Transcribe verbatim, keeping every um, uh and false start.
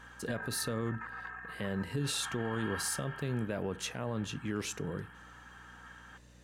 episode, and his story was something that will challenge your story.